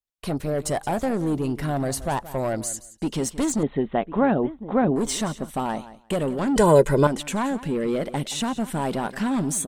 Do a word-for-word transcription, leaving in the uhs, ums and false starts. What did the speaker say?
compared to other leading commerce platforms, because businesses that grow, grow with Shopify. Get a one dollar per month trial period at shopify dot com.